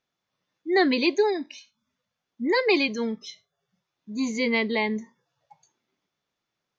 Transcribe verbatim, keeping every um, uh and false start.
Nommez-les donc! Nommez-les donc! disait Ned Land.